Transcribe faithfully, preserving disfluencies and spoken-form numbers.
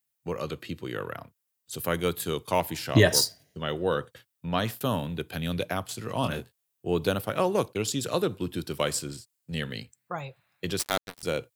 what other people you're around. So if I go to a coffee shop yes. or to my work, my phone, depending on the apps that are on it, will identify, oh, look, there's these other Bluetooth devices near me. Right. It just happens that